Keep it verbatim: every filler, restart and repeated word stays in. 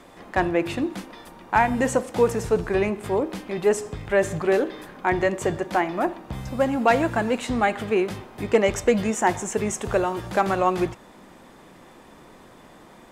convection. And this of course is for grilling food. You just press grill and then set the timer. So when you buy your convection microwave, you can expect these accessories to come along with